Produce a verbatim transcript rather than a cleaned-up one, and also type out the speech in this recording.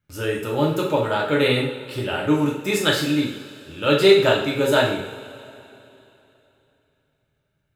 जैतवंत पंगडाकडेन खिलाडू वृत्तीच नाशिल्ली, लजेक घालपी गजाल ही.